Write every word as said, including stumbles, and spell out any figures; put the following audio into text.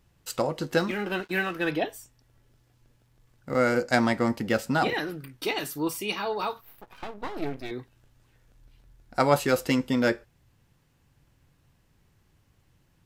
start it then. You're not gonna, you're not gonna guess? Uh, am I going to guess now? Yeah, guess. We'll see how, how, how well you do. I was just thinking that